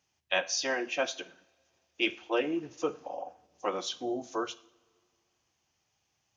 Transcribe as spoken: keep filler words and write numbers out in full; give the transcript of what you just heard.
At Cirencester, he played football for the school first.